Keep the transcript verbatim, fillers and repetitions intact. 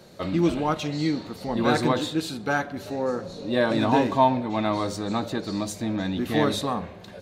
He was watching you perform. He back was watch in, this is back before. Yeah, in, in Hong Kong when I was uh, not yet a Muslim, and he before came. Islam.